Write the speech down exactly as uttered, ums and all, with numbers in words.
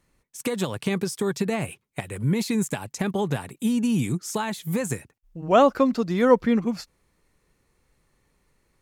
Schedule a campus tour today at admissions.temple.edu slash visit. Welcome to the European Hoops